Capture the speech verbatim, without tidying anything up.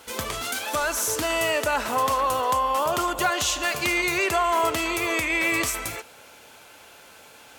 فصل بهار و جشن ایرانی است،